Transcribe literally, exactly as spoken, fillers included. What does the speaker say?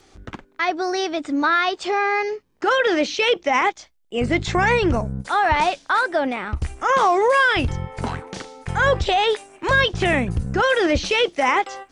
I believe it's my turn. Go to the shape that is a triangle. All right, I'll go now. All right. Okay, my turn. Go to the shape that